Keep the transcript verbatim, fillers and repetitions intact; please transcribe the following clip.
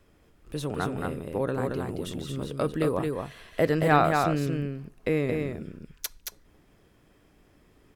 personer, personer med, med borderline, borderline diagnose, som også oplever, oplever, at den her, den her sådan, øh, øh,